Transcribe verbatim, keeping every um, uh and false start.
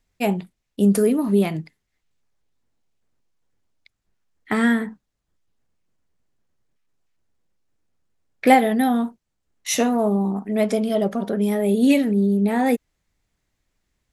Bien, intuimos bien. Ah, claro, no. Yo no he tenido la oportunidad de ir ni nada.